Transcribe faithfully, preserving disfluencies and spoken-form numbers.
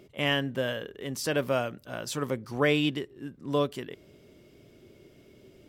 and the instead of a, a sort of a grayed look, it